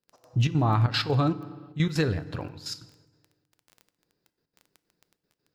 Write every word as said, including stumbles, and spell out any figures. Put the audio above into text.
de Maha Chohan e os elétrons.